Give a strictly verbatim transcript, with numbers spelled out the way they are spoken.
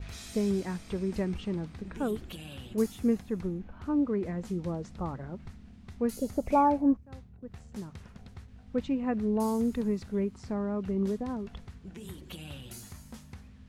saying after redemption of the coat, which Mister Booth, hungry as he was thought of, was to supply himself with snuff, which he had long to his great sorrow been without.